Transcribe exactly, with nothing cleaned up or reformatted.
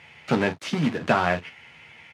från en tid där